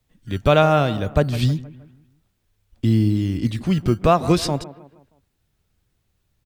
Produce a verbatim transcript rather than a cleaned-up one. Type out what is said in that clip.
Il est pas là, il a pas de vie. Et, et du coup, il peut pas ressentir.